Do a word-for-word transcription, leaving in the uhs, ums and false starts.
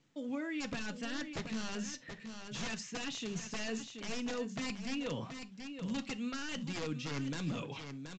Don't worry about that because Jeff Sessions says ain't no big deal. Look at my D O J memo.